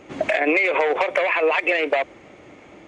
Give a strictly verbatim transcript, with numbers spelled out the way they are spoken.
niyahow horta waxa lacag inay baa